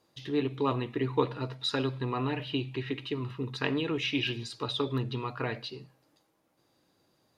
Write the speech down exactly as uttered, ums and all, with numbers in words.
осуществили плавный переход от абсолютной монархии к эффективно функционирующей и жизнеспособной демократии.